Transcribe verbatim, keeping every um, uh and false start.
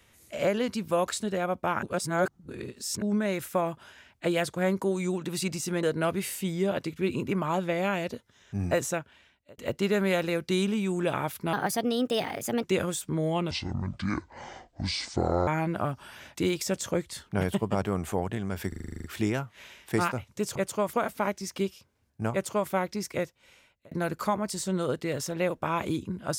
Alle de voksne, der var barn, var sådan øh, umage for, at jeg skulle have en god jul. Det vil sige, at de simpelthen havde den op i fire, og det blev egentlig meget værre af det. Mm. Altså, at det der med at lave delejuleaftener. Og så den ene der, så man der hos moren, og så man der hos faren, og det er ikke så trygt. Nå, jeg tror bare, det var en fordel, man fik flere fester. Nej, det tror, jeg tror for jeg faktisk ikke. No. Jeg tror faktisk, at når det kommer til sådan noget der, så lav bare en, og